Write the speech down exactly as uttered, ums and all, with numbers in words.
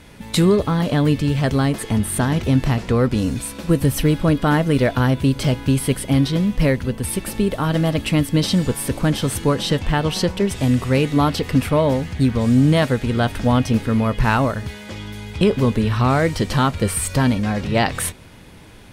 Dual-eye L E D headlights and side impact door beams. With the three point five liter iVTEC V six engine paired with the six-speed automatic transmission with sequential sport shift paddle shifters and grade logic control, you will never be left wanting for more power. It will be hard to top this stunning R D X.